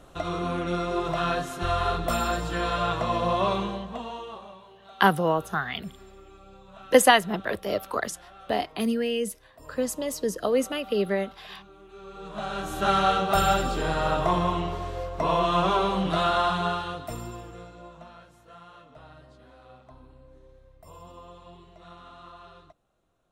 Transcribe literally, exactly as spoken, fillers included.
Of all time. Besides my birthday, of course. But anyways, Christmas was always my favorite.